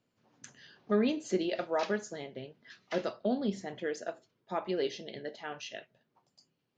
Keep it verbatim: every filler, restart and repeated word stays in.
Marine City of Roberts Landing are the only centers of population in the township.